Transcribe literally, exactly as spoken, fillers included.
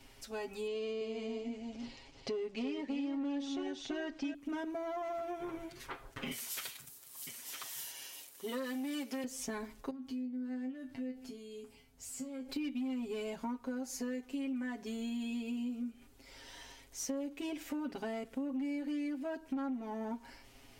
Soigner, te guérir ma chère petite maman. Le médecin continua le petit. Sais-tu bien hier encore ce qu'il m'a dit? Ce qu'il faudrait pour guérir votre maman,